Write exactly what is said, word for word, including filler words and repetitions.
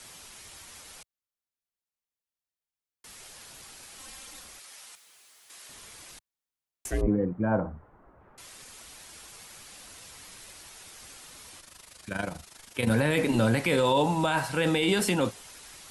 Nivel, claro, claro. Que no le, no le quedó más remedio, sino